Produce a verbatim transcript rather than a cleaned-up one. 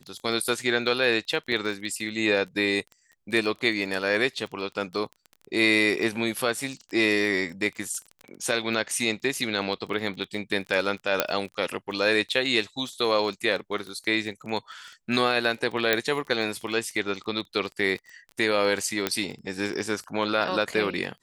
Entonces, cuando estás girando a la derecha, pierdes visibilidad de, de lo que viene a la derecha. Por lo tanto, eh, es muy fácil eh, de que s- salga un accidente si una moto, por ejemplo, te intenta adelantar a un carro por la derecha y él justo va a voltear. Por eso es que dicen como no adelante por la derecha, porque al menos por la izquierda el conductor te, te va a ver sí o sí. Esa es, esa es como la, la Ok. teoría.